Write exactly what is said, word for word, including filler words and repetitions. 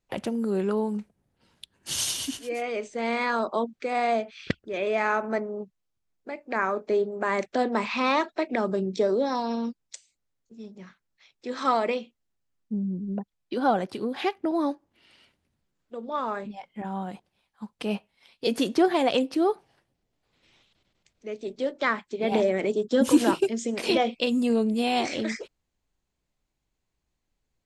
ở trong người luôn. Ghê vậy sao? Ok. Vậy à, mình bắt đầu tìm bài tên bài hát bắt đầu bằng chữ ờ, gì nhỉ? Chữ hờ đi. Ừ, chữ H là chữ H đúng không? Đúng rồi. Dạ rồi, ok. Vậy chị trước hay là em trước? Để chị trước cho. Chị ra Dạ. đề mà để chị trước cũng được. Em suy nghĩ đi. Em nhường nha, em